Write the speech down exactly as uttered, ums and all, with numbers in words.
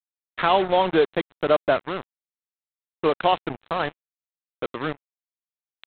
how long did it take to set up that room? So it cost him time to set the room.